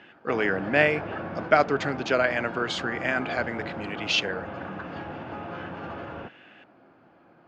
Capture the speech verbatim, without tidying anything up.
earlier in May about the Return of the Jedi anniversary and having the community share it.